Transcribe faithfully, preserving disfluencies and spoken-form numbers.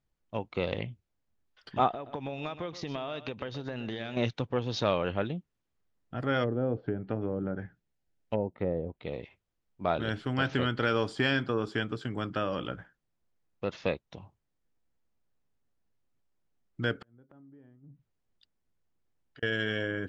Ok. Ah, como un aproximado de qué precio tendrían estos procesadores, ¿vale? Alrededor de doscientos dólares. Ok, ok. Vale, Es un estimado entre perfecto, doscientos doscientos cincuenta dólares. perfecto. Depende también